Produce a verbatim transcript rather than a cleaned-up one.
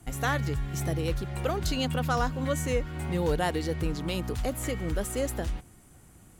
Mais tarde, estarei aqui prontinha para falar com você. Meu horário de atendimento é de segunda a sexta,